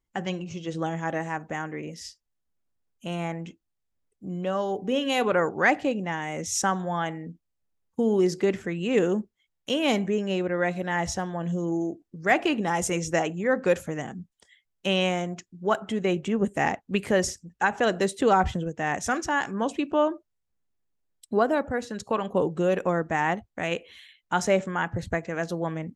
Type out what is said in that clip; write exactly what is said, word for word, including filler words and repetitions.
I think you should just learn how to have boundaries and know, being able to recognize someone who is good for you and being able to recognize someone who recognizes that you're good for them. And what do they do with that? Because I feel like there's two options with that. Sometimes most people, whether a person's quote unquote good or bad, right? I'll say from my perspective as a woman,